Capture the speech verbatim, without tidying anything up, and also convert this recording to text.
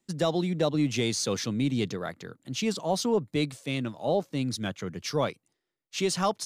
W W J's social media director, and she is also a big fan of all things Metro Detroit. She has helped